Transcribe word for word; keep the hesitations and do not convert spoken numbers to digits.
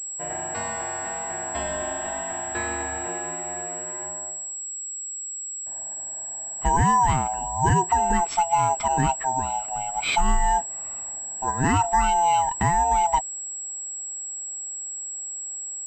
Welcome once again to Microwave Me, the show where we bring you only the